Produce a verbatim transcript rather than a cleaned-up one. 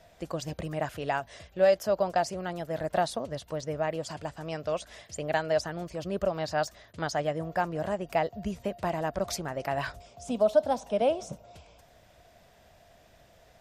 de primera fila. Lo ha hecho con casi un año de retraso, después de varios aplazamientos, sin grandes anuncios ni promesas, más allá de un cambio radical, dice, para la próxima década. Si vosotras queréis,